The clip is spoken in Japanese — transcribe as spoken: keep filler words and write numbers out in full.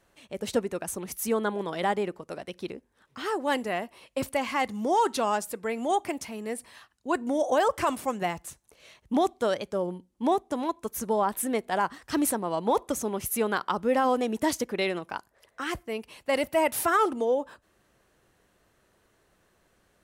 えっと、人々がその必要なものを得られることができる。I wonder if they had more jars to bring more containers, would more oil come from that? もっと、えっと、もっともっと壺を集めたら神様はもっとその必要な油をね満たしてくれるのか。I think that if they had found more